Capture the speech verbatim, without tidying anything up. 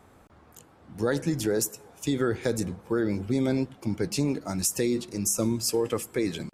Brightly dressed, feather-headed wearing women competing on a stage in some sort of pageant.